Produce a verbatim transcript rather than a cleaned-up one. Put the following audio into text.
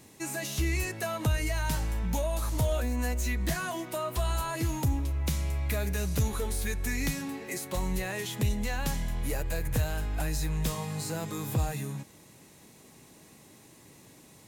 Защита моя, Бог мой, на Тебя уповаю. Когда Духом Святым исполняешь меня, я тогда о земном забываю.